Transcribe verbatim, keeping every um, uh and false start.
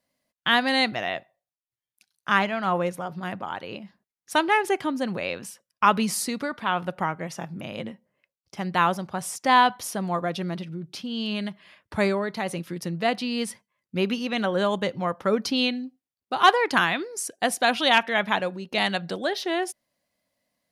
I'm going to admit it. I don't always love my body. Sometimes it comes in waves. I'll be super proud of the progress I've made. ten thousand plus steps, a more regimented routine, prioritizing fruits and veggies, maybe even a little bit more protein. But other times, especially after I've had a weekend of delicious,